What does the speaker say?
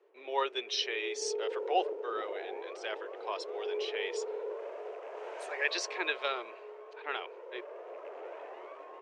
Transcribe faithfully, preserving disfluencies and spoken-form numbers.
more than Chase, uh, for both Burrow and, and Stafford to cost more than Chase. It's like I just kind of, um, I don't know. It,